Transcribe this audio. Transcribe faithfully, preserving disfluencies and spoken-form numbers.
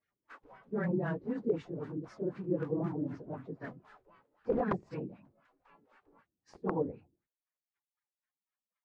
During the Tuesday show, we spoke to beautiful moments of just a devastating story